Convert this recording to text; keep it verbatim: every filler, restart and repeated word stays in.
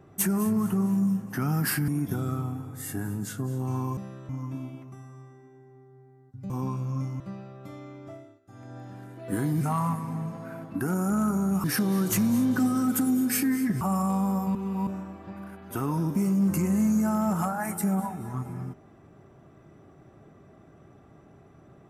就懂这是你的线索。远方的说情歌总是好，走遍天涯海角。